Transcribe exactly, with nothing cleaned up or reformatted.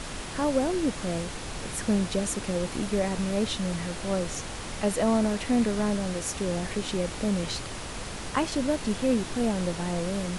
"How well you play!" exclaimed Jessica with eager admiration in her voice, as Eleanor turned around on the stool after she had finished. "I should love to hear you play on the violin."